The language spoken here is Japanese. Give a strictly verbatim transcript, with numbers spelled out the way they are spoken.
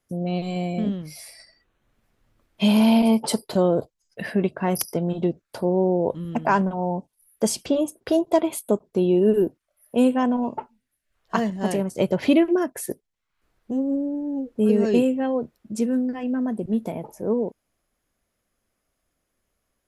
ね。うん。えー、ちょっと振り返ってみると、なんかあうん。の、私ピン、ピンタレストっていう映画の、あ、はいはい。間違えました。えっと、フィルマークスっおー、ていうはいはい。映画を自分が今まで見たやつを